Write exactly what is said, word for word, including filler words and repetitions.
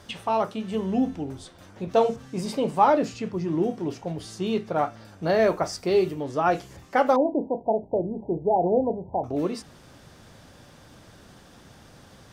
A gente fala aqui de lúpulos. Então, existem vários tipos de lúpulos, como Citra, né, o Cascade, Mosaic. Cada um tem suas características de aromas e sabores.